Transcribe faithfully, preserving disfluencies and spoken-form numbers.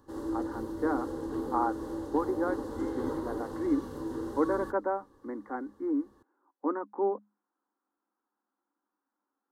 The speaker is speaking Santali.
ᱟᱫᱷᱟᱱ ᱪᱟ ᱟᱨ ᱵᱚᱰᱤᱜᱟᱨᱰ ᱡᱤᱱᱤᱥ ᱞᱟᱜᱟ ᱠᱨᱤᱢ ᱚᱰᱟᱨ ᱟᱠᱟᱫᱟ, ᱢᱮᱱᱠᱷᱟᱱ ᱤᱧ ᱚᱱᱟ ᱠᱚ